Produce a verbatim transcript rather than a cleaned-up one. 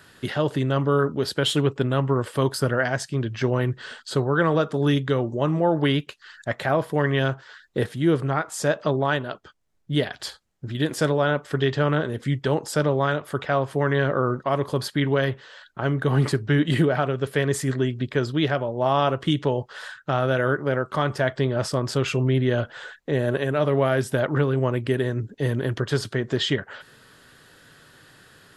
a healthy number, especially with the number of folks that are asking to join. So we're going to let the league go one more week at California. If you have not set a lineup yet, if you didn't set a lineup for Daytona, and if you don't set a lineup for California or Auto Club Speedway, I'm going to boot you out of the fantasy league, because we have a lot of people uh, that are that are contacting us on social media and and otherwise that really want to get in and, and participate this year.